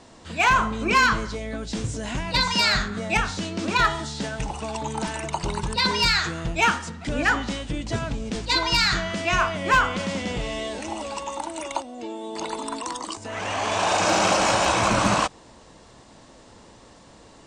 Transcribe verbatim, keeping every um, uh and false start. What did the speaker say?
要不要？要不要？要不要？要不要？要不要？要不要？要要。